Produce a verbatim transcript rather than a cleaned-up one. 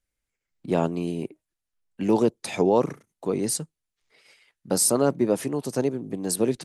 يعني لغة حوار كويسة. بس انا بيبقى في نقطة تانية بال- بالنسبة لي